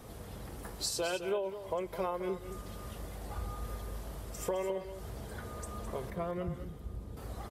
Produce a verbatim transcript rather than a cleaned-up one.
Sagittal, uncommon. Frontal, uncommon.